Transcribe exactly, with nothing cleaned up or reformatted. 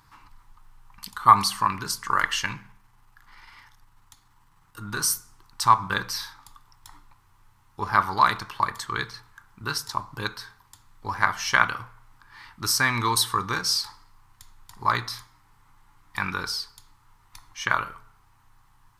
comes from this direction, this top bit will have light applied to it, this top bit will have shadow. The same goes for this, light, and this, shadow.